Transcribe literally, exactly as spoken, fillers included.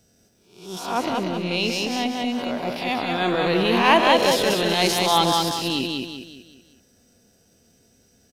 Mason, I think, or I can't remember, but he had like a sort of a nice long ski.